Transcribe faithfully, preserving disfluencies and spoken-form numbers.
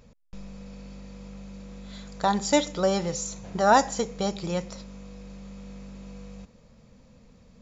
концерт левис двадцать пять лет